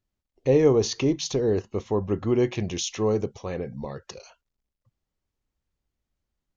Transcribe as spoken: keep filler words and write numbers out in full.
Ao escapes to Earth before Braguda can destroy the planet Marta.